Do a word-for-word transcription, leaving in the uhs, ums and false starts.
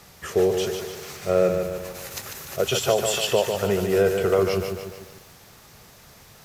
forty. Um, it just helps to stop any uh, corrosion.